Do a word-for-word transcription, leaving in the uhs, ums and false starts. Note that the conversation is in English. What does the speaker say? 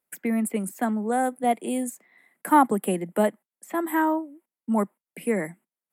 experiencing some love that is complicated, but somehow more pure.